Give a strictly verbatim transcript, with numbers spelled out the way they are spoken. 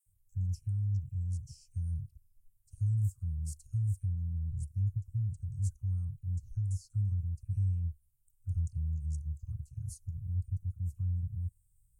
And the challenge is share it. Tell your friends, tell your family members, make a point to at least go out and tell somebody today about the Energy is Love podcast so that more people can find it, more